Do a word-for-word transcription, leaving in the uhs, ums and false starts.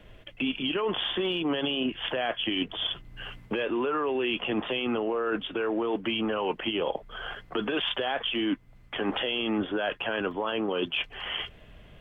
you don't see many statutes that literally contain the words, there will be no appeal. But this statute contains that kind of language.